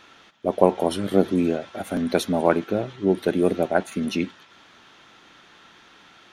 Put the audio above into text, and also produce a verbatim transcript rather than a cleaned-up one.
La qual cosa reduïa a fantasmagòrica l'ulterior debat fingit.